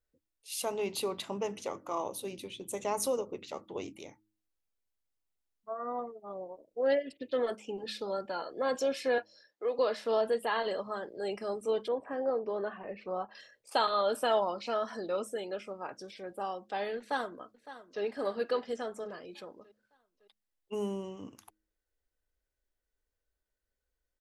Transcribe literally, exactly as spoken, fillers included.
相对就成本比较高，所以就是在家做的会比较多一点。哦，我也是这么听说的。那就是如果说在家里的话，那你可能做中餐更多呢，还是说像在网上很流行一个说法，就是叫白人饭嘛？就你可能会更偏向做哪一种呢？嗯，